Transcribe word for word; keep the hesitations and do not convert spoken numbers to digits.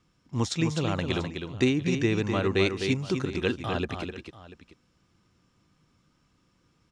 മുസ്ലിങ്ങളാണെങ്കിലും ദേവീദേവന്മാരുടെ ഹിന്ദു കൃതികൾ ആലപിക്കും.